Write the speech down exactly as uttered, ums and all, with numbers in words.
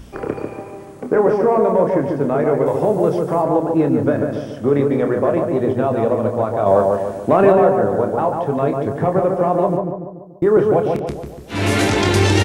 There were strong emotions tonight over the homeless problem in Venice. Good evening, everybody. It is now the eleven o'clock hour. Lonnie Lardner went out tonight to cover the problem. Here is what she...